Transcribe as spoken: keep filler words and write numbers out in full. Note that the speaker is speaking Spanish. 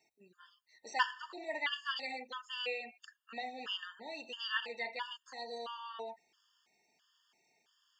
O sea, ¿cómo organizar entonces más o menos, ¿no? Y ya que ha estado